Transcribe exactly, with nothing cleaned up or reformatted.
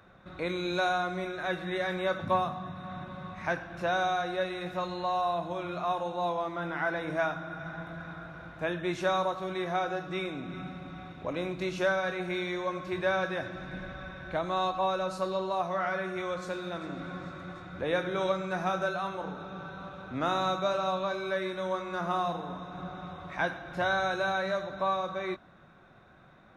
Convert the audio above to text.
إلا من أجل أن يبقى حتى يرث الله الأرض ومن عليها. فالبشارة لهذا الدين ولانتشاره وامتداده كما قال صلى الله عليه وسلم: ليبلغن هذا الأمر ما بلغ الليل والنهار حتى لا يبقى بيت